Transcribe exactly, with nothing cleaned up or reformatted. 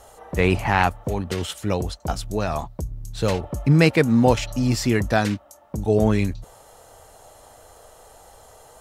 they have all those flows as well. So it makes it much easier than going